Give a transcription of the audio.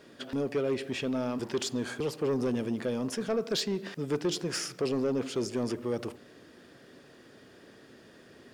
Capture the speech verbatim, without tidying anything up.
My opieraliśmy się na wytycznych rozporządzenia wynikających, ale też i wytycznych sporządzonych przez Związek Powiatów.